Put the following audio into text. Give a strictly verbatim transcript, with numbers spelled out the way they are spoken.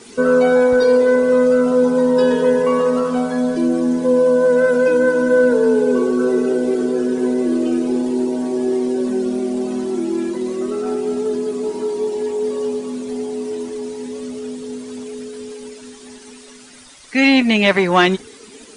Good evening, everyone.